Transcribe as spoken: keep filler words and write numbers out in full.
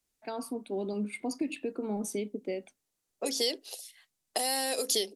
chacun à son tour. Donc, je pense que tu peux commencer peut-être. Ok. Euh, ok.